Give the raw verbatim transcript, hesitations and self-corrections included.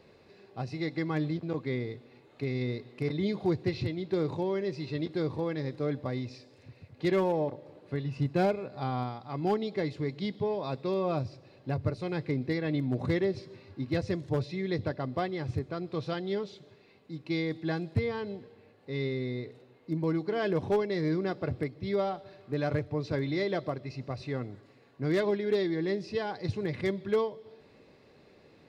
Así que qué más lindo que, que, que el INJU esté llenito de jóvenes y llenito de jóvenes de todo el país. Quiero felicitar a, a Mónica y su equipo, a todas las personas que integran InMujeres y que hacen posible esta campaña hace tantos años y que plantean eh, involucrar a los jóvenes desde una perspectiva de la responsabilidad y la participación. Noviazgo Libre de Violencia es un ejemplo